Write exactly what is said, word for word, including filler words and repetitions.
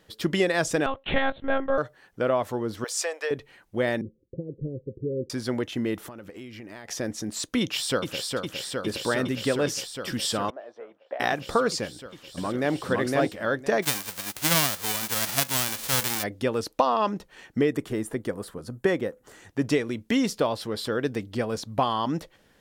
to be an S N L cast member. That offer was rescinded when podcast appearances in which he made fun of Asian accents and speech surfaced. This branded Gillis to some as a bad person. Among them, critics like Eric Deggans of N P R, who under a headline asserting that Gillis bombed, made the case that Gillis was a bigot. The Daily Beast also asserted that Gillis bombed,